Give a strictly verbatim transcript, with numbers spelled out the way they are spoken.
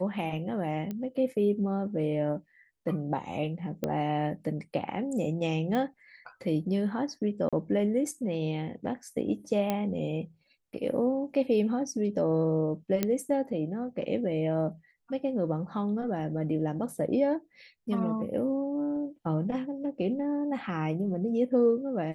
của Hàn á bà, mấy cái phim ờ, về ờ, tình bạn hoặc là tình cảm nhẹ nhàng á, thì như Hospital Playlist nè, Bác sĩ cha nè, kiểu cái phim Hospital Playlist á, thì nó kể về ờ, mấy cái người bạn thân á bà mà đều làm bác sĩ á, Ờ, nhưng mà kiểu ờ nó nó kiểu nó nó hài nhưng mà nó dễ thương á bà.